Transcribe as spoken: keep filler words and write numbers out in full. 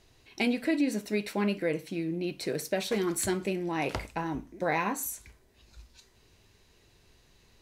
And you could use a three twenty grit if you need to, especially on something like um, brass.